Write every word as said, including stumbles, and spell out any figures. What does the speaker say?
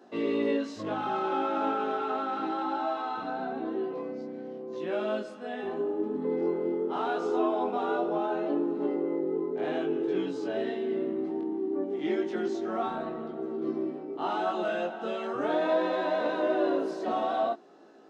His skies. Just then I saw my wife, and to save future strife I let the rest of